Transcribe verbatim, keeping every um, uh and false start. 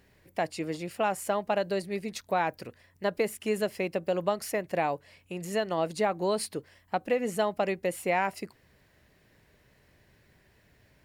Expectativas de inflação para dois mil e vinte e quatro. Na pesquisa feita pelo Banco Central em dezenove de agosto, a previsão para o I P C A ficou